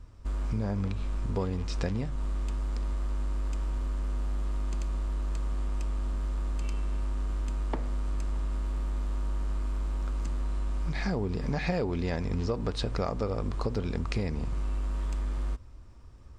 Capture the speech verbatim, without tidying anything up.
نعمل بوينت تانية نحاول يعني نحاول يعني نظبط شكل العضلة بقدر الإمكان يعني.